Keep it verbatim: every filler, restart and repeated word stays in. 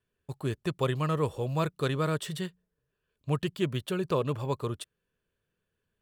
ଆମକୁ ଏତେ ପରିମାଣର ହୋମ୍‌ୱାର୍କ କରିବାର ଅଛି ଯେ ମୁଁ ଟିକିଏ ବିଚଳିତ ଅନୁଭବ କରୁଛି।